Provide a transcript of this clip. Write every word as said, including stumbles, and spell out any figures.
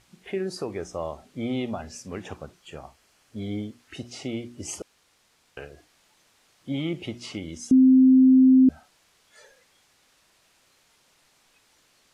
필 속에서 이 말씀을 적었죠. 이 빛이 있어. 이 빛이 있어.